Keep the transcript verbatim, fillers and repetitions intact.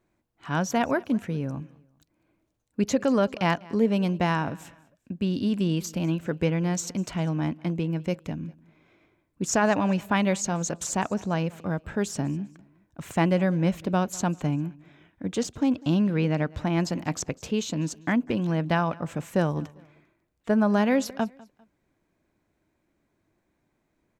How's that working for you? We took a look at living in B E V, B E V standing for bitterness, entitlement, and being a victim. We saw that when we find ourselves upset with life or a person, offended or miffed about something, or just plain angry that our plans and expectations aren't being lived out or fulfilled, then the letters of